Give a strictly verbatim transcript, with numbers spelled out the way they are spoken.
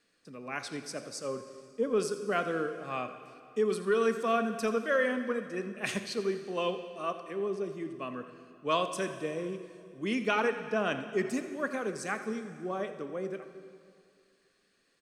In the last week's episode, it was rather, uh, it was really fun until the very end when it didn't actually blow up. It was a huge bummer. Well, today, we got it done. It didn't work out exactly what, the way that